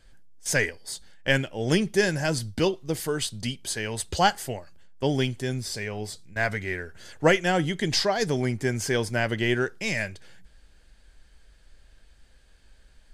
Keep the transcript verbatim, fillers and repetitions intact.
sales. And LinkedIn has built the first deep sales platform, the LinkedIn Sales Navigator. Right now, you can try the LinkedIn Sales Navigator and